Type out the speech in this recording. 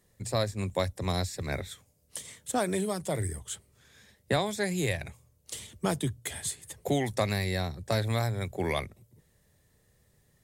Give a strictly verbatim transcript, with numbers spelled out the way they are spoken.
sai sinut vaihtamaan S-Mersu. Sain niin hyvän tarjouksen. Ja on se hieno. Mä tykkään siitä. Kultainen ja, tai se on vähän sen kullan